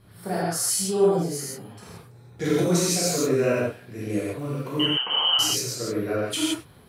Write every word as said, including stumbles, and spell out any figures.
fracciones de segundo. Pero ¿cómo es esa soledad de Lea? ¿Cómo, cómo es esa soledad?